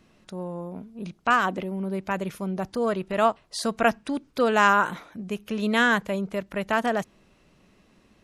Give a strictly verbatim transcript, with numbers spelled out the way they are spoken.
il padre, uno dei padri fondatori, però soprattutto l'ha declinata, interpretata la